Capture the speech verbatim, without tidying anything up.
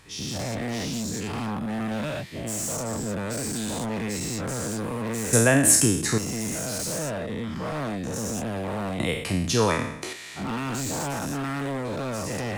Zelensky tweets, "It can join."